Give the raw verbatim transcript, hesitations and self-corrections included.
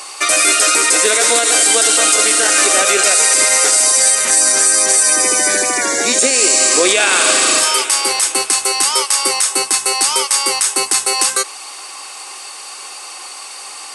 Silakan mengatas sebuah tentang permintaan kita hadirkan. D J goyang.